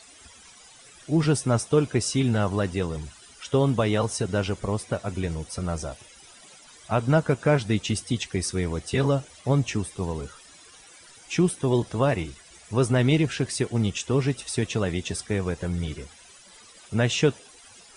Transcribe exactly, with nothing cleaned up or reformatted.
Ужас настолько сильно овладел им, что он боялся даже просто оглянуться назад. Однако каждой частичкой своего тела он чувствовал их. Чувствовал тварей, вознамерившихся уничтожить все человеческое в этом мире. Насчет